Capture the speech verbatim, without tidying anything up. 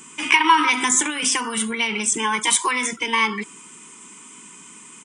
Карман, блядь, насру и все, будешь гулять, блядь, смело. Тебя в школе запинают, блядь.